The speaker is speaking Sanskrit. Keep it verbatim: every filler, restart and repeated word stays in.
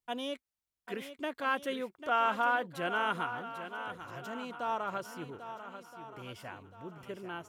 कृष्णकाचयुक्ताः जनाः राजनेतारः स्युः, तेषां बुद्धिर्नास्ति।